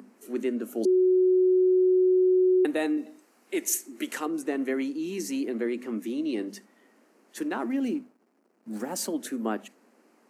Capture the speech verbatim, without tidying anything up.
within the full. And then it becomes then very easy and very convenient to not really wrestle too much